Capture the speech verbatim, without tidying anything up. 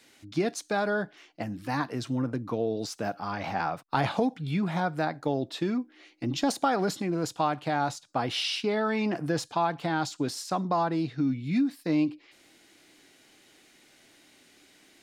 gets better, and that is one of the goals that I have. I hope you have that goal too. And just by listening to this podcast, by sharing this podcast with somebody who you think